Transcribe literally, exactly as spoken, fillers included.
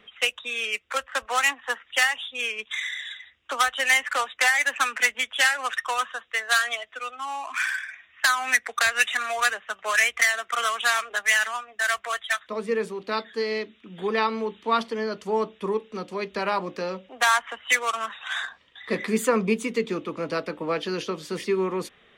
всеки път се борим с тях и това, че днеска успях да съм преди тях в такова състезание трудно, само ми показва, че мога да се боря и трябва да продължавам да вярвам и да работя. Този резултат е голямо отплащане на твоя труд, на твоята работа. Да, със сигурност. Какви са амбициите ти от тук нататък обаче, защото със сигурност